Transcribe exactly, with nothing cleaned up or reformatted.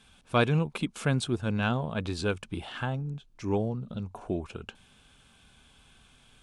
If I do not keep friends with her now, I deserve to be hanged, drawn, and quartered.